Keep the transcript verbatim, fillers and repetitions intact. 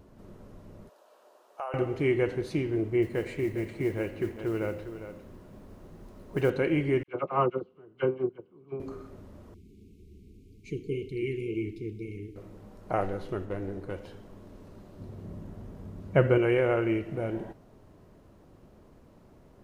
Áldunk téged, hogy szívünk békességét kérhetjük tőled, hogy a te ígéddel áldasz meg bennünket, Urunk, és akkor a te jelenléteddel áldasz meg bennünket. Ebben a jelenlétben